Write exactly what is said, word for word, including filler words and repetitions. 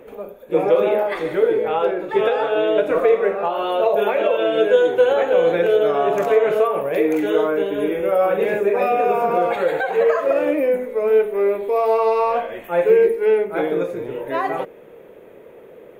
永久里，永久里啊 ，That's her favorite. Oh, I know, I know this. It's her favorite song, right? I need to, I need to listen to it first. I think I have to listen to it.